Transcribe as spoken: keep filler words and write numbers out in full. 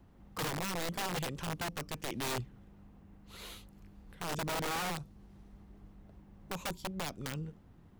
ก่อนหน้านี้ก็เห็นทำตัวปกติดีใครจะไปรู้ว่าว่าเขาคิดแบบนั้น